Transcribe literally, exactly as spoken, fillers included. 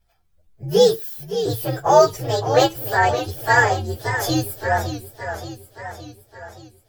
This is an ultimate website you can choose from.